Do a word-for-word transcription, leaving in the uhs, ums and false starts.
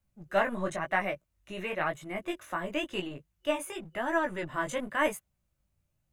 गर्म हो जाता है कि वे राजनीतिक फायदे के लिए कैसे डर और विभाजन का